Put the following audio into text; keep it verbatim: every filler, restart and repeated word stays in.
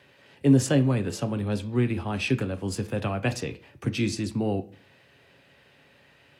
In the same way that someone who has really high sugar levels, if they're diabetic, produces more